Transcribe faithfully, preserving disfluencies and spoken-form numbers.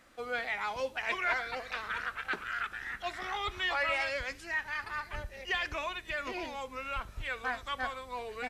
我操你！哎呀，呀，狗的节目我们了，也是他妈的我们。